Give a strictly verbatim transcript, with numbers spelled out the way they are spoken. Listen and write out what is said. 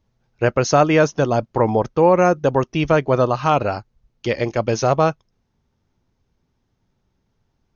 represalias de la promotora deportiva Guadalajara, que encabezaba